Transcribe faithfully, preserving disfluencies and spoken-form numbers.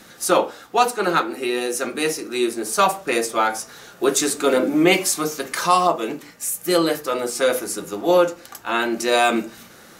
So what's going to happen here is I'm basically using a soft paste wax which is going to mix with the carbon, still left on the surface of the wood, and um,